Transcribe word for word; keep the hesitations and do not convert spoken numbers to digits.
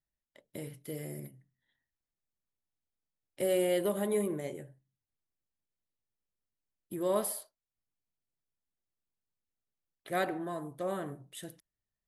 Este, eh, dos años y medio. ¿Y vos? Claro, un montón. Yo